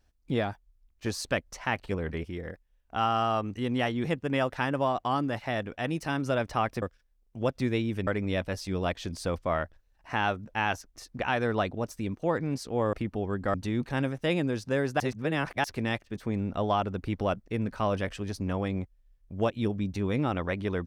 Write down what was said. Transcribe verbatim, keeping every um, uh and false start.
Yeah. Just spectacular to hear. Um, and yeah, you hit the nail kind of on the head. Any times that I've talked to, what do they even, regarding the F S U election so far, have asked either like, what's the importance, or people regard do kind of a thing. And there's, there's that been a disconnect between a lot of the people at, in the college actually just knowing what you'll be doing on a regular